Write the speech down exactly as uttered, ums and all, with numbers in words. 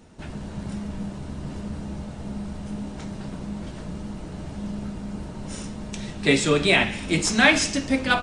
Okay, so again, it's nice to pick up